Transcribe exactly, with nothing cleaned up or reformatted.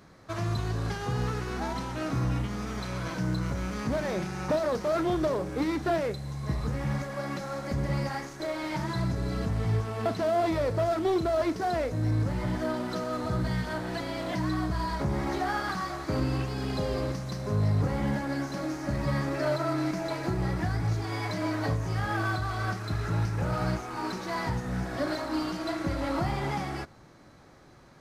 Viene, coro, todo el mundo, y dice... No se oye, todo el mundo dice...